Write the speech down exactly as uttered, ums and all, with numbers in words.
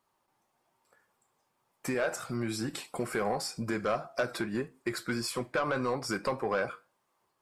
Théâtre, musique, conférences, débats, ateliers, expositions permanentes et temporaires.